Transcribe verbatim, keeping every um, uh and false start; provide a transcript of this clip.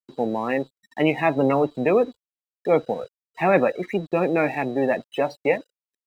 mind and you have the knowledge to do it, go for it. However, if you don't know how to do that just yet,